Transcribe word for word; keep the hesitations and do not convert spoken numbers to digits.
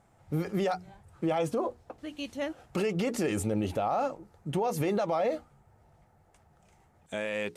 Wie, wie heißt du? Brigitte. Brigitte ist nämlich da. Du hast wen dabei? Äh,